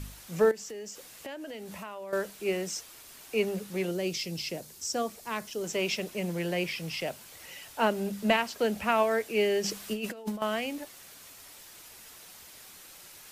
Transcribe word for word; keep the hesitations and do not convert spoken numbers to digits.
versus feminine power is in relationship, self-actualization in relationship. Um, masculine power is ego mind.